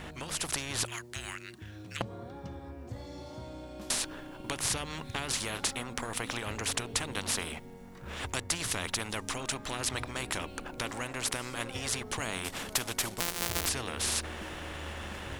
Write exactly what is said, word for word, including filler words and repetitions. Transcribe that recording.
Most of these are born, but some as yet imperfectly understood tendency. A defect in their protoplasmic makeup that renders them an easy prey to the tuberculous bacillus.